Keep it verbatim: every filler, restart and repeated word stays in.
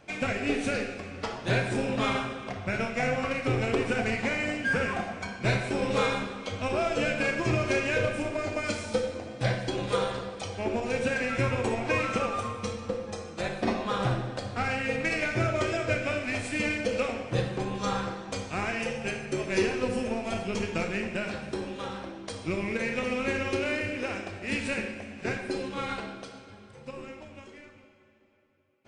Dai, dice del fuma, pero qué bonito que dice mi gente. Del fuma, oye, te juro que ya no fuma más. Del fuma, como dice mi niño bonito. Del fuma, ay, mira como yo te estoy diciendo. Del fuma, ay, te juro que ya no fumo más, cosita linda. Del fuma, lo lindo, lo lindo, lo lindo, dice del fuma.